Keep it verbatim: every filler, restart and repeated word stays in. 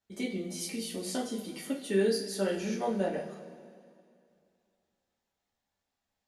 D'une discussion scientifique fructueuse sur le jugement de valeur.